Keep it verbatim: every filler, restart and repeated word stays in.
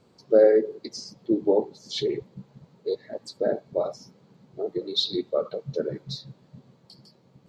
Despite its two-box shape, a hatchback was not initially part of the range.